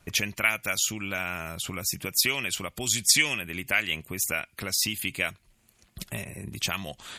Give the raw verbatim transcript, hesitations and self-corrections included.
centrata sulla, sulla situazione, sulla posizione dell'Italia in questa classifica Eh, diciamo